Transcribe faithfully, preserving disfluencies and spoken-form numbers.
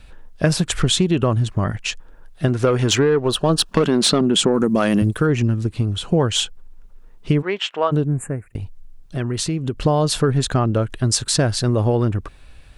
Essex proceeded on his march, and though his rear was once put in some disorder by an incursion of the king's horse, he reached London in safety, and received applause for his conduct and success in the whole enterprise.